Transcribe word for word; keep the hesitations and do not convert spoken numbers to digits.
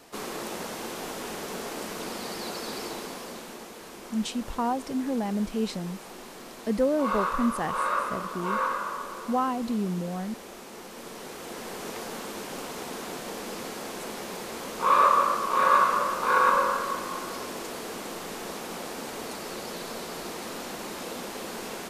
And she paused in her lamentations. "Adorable princess," said he, "why do you mourn?"